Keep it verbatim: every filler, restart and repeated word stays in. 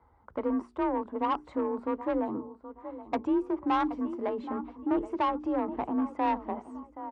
but installed without tools or drilling. Adhesive mount insulation makes it ideal for any surface.